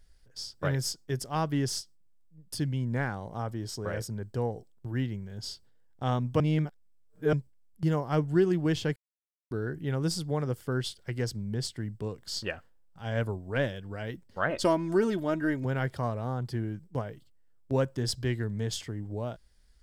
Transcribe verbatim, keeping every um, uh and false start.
this. Right. And it's it's obvious to me now, obviously, right. as an adult reading this. Um, but um, you know, I really wish I could remember. You know, this is one of the first, I guess, mystery books yeah. I ever read. Right. Right. So I'm really wondering when I caught on to like what this bigger mystery was.